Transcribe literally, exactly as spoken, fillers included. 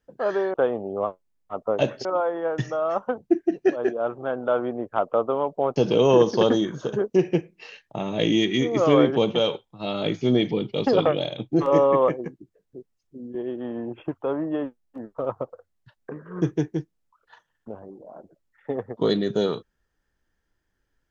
अरे सही नहीं हुआ तो। अच्छा। भाई अंडा, भाई यार मैं अंडा भी नहीं खाता तो मैं पहुंच अच्छा, नहीं ओ सॉरी। पाई। हाँ ये इ- इसमें नहीं पहुंच भाई। पाया। हाँ इसमें नहीं पहुंच पाया, समझ में हाँ आया। भाई, यही तभी यही हुआ। नहीं यार। कोई नहीं तो।